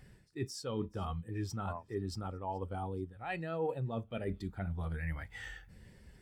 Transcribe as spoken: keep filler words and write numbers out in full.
It's so dumb. It is not. Wow. It is not at all the Valley that I know and love, but I do kind of love it anyway.